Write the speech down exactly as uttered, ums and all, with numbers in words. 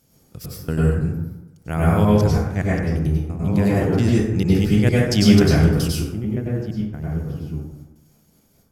人，然后大概你应该我记得你你应该在机会讲一本书，应该在机会讲一本书。